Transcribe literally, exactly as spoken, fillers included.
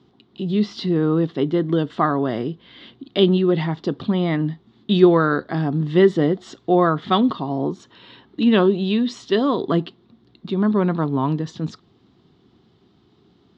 used to, if they did live far away, and you would have to plan your um, visits or phone calls, you know, you still, like, do you remember whenever long distance